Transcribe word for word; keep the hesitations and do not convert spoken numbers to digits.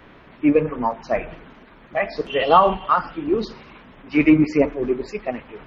even from outside, right? So they allow us to use G D B C and O D B C connectivity.